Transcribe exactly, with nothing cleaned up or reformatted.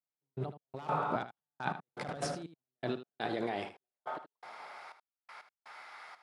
รองรับ capacity ยังไง